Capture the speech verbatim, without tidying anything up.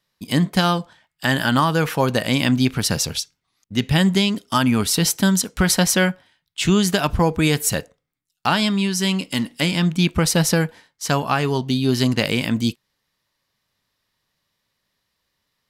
Intel, and another for the A M D processors. Depending on your system's processor, choose the appropriate set. I am using an A M D processor, so I will be using the A M D.